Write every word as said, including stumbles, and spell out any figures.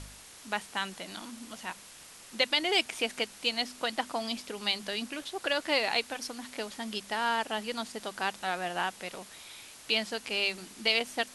bastante, ¿no? O sea, depende de si es que tienes cuentas con un instrumento. Incluso creo que hay personas que usan guitarras. Yo no sé tocar, la verdad, pero pienso que debe ser